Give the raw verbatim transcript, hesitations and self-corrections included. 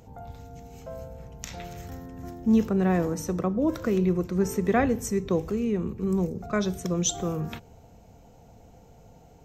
не понравилась обработка, или вот вы собирали цветок и, ну, кажется вам, что